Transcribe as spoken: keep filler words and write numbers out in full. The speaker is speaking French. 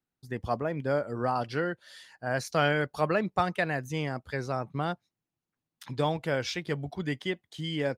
des problèmes de Roger. Euh, c'est un problème pan-canadien hein, présentement. Donc, euh, je sais qu'il y a beaucoup d'équipes qui euh,